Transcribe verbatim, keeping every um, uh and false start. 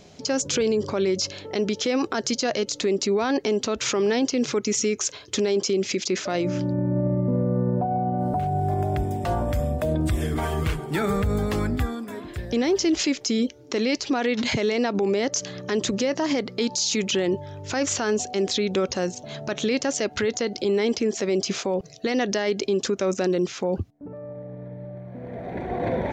Teachers Training College and became a teacher at twenty-one and taught from nineteen forty-six to nineteen fifty-five. In nineteen fifty, the late married Helena Bomet and together had eight children, five sons and three daughters, but later separated in nineteen seventy-four. Lena died in two thousand four.